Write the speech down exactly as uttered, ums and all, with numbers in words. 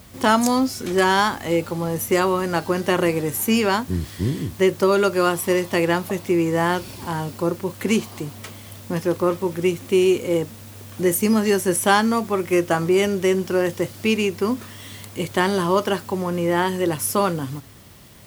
Estamos ya, eh, como decíamos, en la cuenta regresiva uh-huh. de todo lo que va a ser esta gran festividad al Corpus Christi. Nuestro Corpus Christi, eh, decimos diocesano porque también dentro de este espíritu están las otras comunidades de la zona, ¿no?